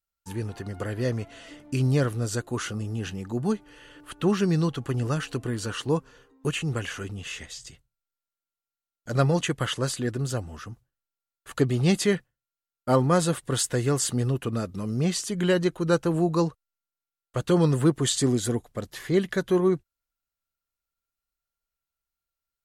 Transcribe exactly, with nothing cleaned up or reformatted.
сдвинутыми бровями и нервно закушенной нижней губой, в ту же минуту поняла, что произошло очень большое несчастье. Она молча пошла следом за мужем. В кабинете Алмазов простоял с минуту на одном месте, глядя куда-то в угол. Потом он выпустил из рук портфель, которую